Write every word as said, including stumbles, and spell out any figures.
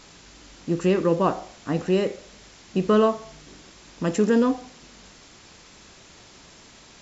you create robot I create people lor my children lor